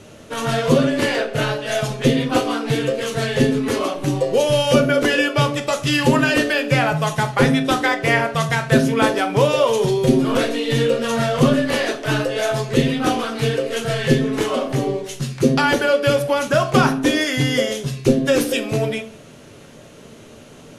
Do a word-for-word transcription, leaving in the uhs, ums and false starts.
Não é ouro nem é prata, é um berimbau maneiro que eu ganhei do meu avô. Ô, meu berimbau que toca Iuna e Benguela, toca paz e toca guerra, toca até chula de amor. Não é dinheiro, não é ouro nem é prata, é um berimbau maneiro que eu ganhei do meu avô. Ai meu Deus, quando eu parti desse mundo